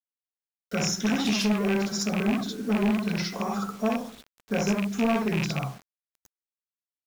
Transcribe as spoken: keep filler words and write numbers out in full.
Das griechische Neue Testament übernimmt den Sprachgebrauch der Septuaginta.